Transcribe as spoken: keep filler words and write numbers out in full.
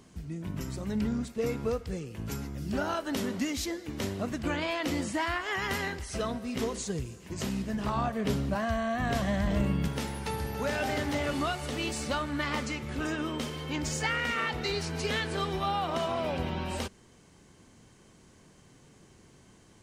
News on the newspaper page, and love and tradition of the grand design. Some people say it's even harder to find. Well, then there must be some magic clue inside these gentle walls.